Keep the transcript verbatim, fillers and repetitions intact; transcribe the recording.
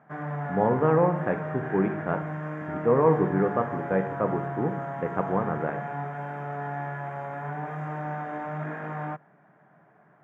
মলদ্বাৰৰ চাক্ষুষ পৰীক্ষাত ভিতৰৰ গভীৰতাত লুকাই থকা বস্তু দেখা পোৱা নাযায়।